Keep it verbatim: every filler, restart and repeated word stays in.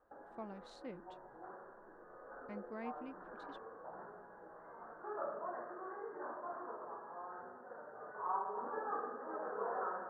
follow suit and gravely put his